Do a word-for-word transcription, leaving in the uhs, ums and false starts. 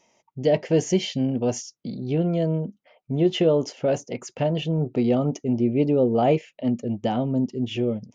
The acquisition was Union Mutual's first expansion beyond individual life and endowment insurance.